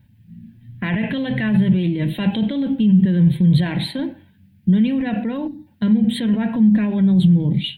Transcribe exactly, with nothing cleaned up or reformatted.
Ara que la casa vella fa tota la pinta d'enfonsar-se, no n'hi haurà prou amb observar com cauen els murs.